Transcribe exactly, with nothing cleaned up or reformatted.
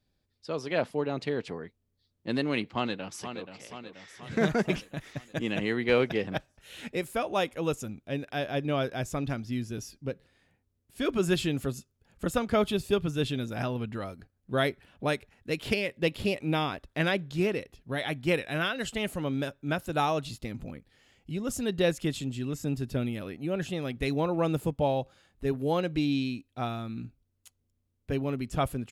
So I was like, yeah, four down territory. And then when he punted, I was like, okay. punted, punted, you know, here we go again. It felt like, listen, and I, I know I, I sometimes use this, but field position for for some coaches, field position is a hell of a drug, right? Like they can't they can't not, and I get it, right? I get it, and I understand from a me- methodology standpoint. You listen to Des Kitchens, you listen to Tony Elliott, you understand like they want to run the football, they want to be um, they want to be tough in the